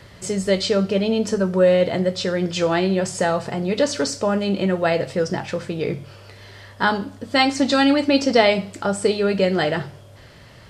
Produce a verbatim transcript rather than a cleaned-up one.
is that you're getting into the word and that you're enjoying yourself and you're just responding in a way that feels natural for you. Um, thanks for joining with me today. I'll see you again later.